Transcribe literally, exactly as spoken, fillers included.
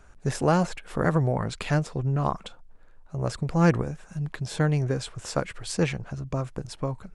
This last forevermore is cancelled not, unless complied with, and concerning this with such precision has above been spoken.